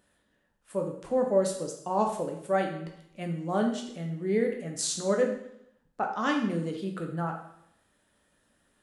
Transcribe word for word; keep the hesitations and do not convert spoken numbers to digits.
For the poor horse was awfully frightened, and lunged and reared and snorted, but I knew that he could not